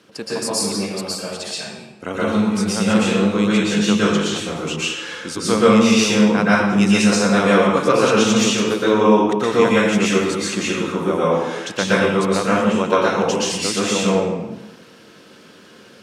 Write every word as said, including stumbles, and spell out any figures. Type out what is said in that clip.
Ty w sposób z niego rozprawić. Prawdą zmieniam się, boję się dobrze, Tadeusz. Zupełnie się nad tym nie zastanawiałem, bo w zależności od tego, kto w jakim środowisku się wychowywał. Czy ta niepełnosprawność była taką oczywistością,